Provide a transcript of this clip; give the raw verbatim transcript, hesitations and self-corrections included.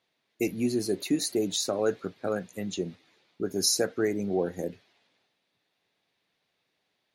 It uses a two-stage solid-propellant engine with a separating warhead.